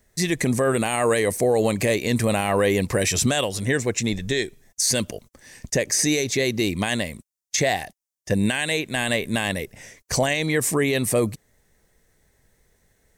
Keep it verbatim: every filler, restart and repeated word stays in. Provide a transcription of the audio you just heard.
Easy to convert an I R A or four oh one k into an I R A in precious metals. And here's what you need to do. It's simple. Text C H A D, my name, chat, to nine eight nine eight nine eight. Claim your free info.